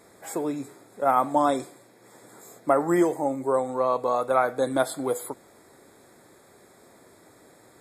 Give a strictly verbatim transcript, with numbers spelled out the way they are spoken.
Actually, uh, my my real homegrown rub uh, that I've been messing with for